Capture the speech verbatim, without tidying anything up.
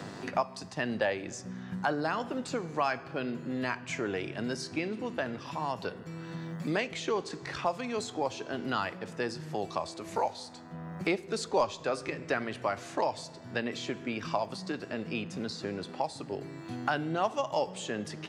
up to ten days. Allow them to ripen naturally and the skins will then harden. Make sure to cover your squash at night if there's a forecast of frost. If the squash does get damaged by frost, then it should be harvested and eaten as soon as possible. Another option to